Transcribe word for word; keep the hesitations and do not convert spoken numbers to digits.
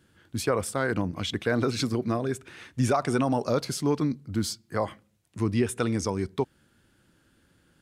Dus ja, dat sta je dan. Als je de kleine lettertjes erop naleest. Die zaken zijn allemaal uitgesloten. Dus ja, voor die herstellingen zal je toch